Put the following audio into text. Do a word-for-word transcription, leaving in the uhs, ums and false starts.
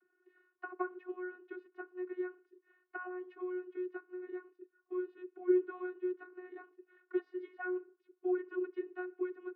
打棒球人就是长那个样子，打篮球人就是长那个样子，或者是不运动人就是长那个样子。可实际上不会这么简单，不会这么。